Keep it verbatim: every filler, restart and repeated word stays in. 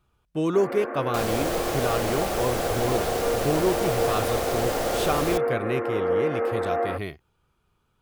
Polo کے قوانین کھلاڑیوں اور گھوڑوں دونوں کی حفاظت کو شامل کرنے کے لیے لکھے جاتے ہیں۔